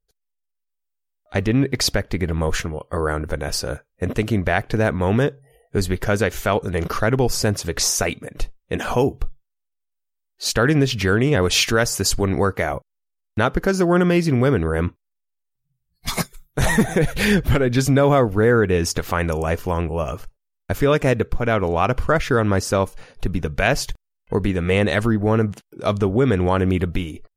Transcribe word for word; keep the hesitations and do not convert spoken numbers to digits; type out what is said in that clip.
I didn't expect to get emotional around Vanessa, and thinking back to that moment, it was because I felt an incredible sense of excitement and hope. Starting this journey, I was stressed this wouldn't work out. Not because there weren't amazing women, Rim. But I just know how rare it is to find a lifelong love. I feel like I had to put out a lot of pressure on myself to be the best or be the man every one of, of the women wanted me to be.